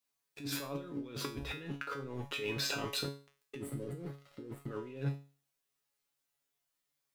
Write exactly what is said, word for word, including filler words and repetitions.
His father was Lieutenant Colonel James Thompson. His mother was Maria